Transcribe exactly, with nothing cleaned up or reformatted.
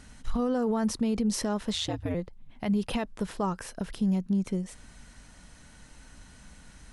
Frollo once made himself a shepherd, and he kept the flocks of King Admetus.